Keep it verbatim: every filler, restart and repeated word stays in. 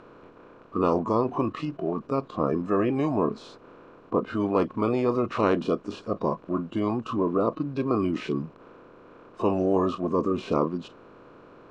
The Algonquin people at that time very numerous, but who, like many other tribes at this epoch, were doomed to a rapid diminution from wars with other savage